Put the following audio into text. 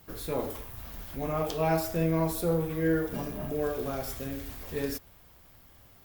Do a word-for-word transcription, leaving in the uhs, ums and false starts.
So, one last thing also here, one more last thing is